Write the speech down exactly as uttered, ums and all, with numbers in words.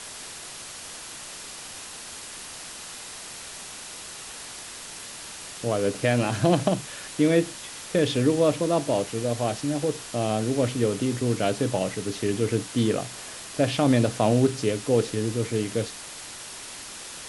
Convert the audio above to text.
我的天呐，因为确实，如果说到保值的话，新加坡呃，如果是有地住宅，最保值的其实就是地了，在上面的房屋结构其实就是一个